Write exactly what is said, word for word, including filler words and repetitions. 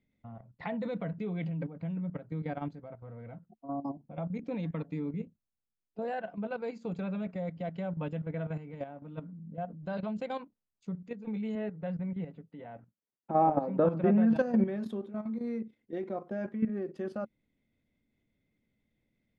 हाँ ठंड में पड़ती होगी, ठंड ठंड में पड़ती होगी आराम से बर्फ वगैरह। हाँ। पर अभी तो नहीं पड़ती होगी। तो यार मतलब वही सोच रहा था मैं, क्या क्या क्या बजट वगैरह रहेगा यार, मतलब यार द- कम से कम छुट्टी तो मिली है, दस दिन की है छुट्टी यार। तो हाँ, उसमें दस सोच रहा था दिन से जाने। मैं सोच रहा हूँ कि एक हफ्ता या फिर छः सात